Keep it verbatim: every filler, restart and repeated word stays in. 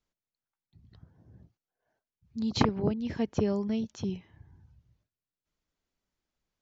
Ничего не хотел найти.